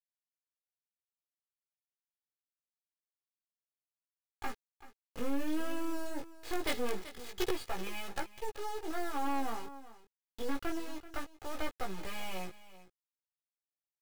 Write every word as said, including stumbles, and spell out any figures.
うーん、そうですね、好きでしたね。だけど、まあ、田舎の学校だったので、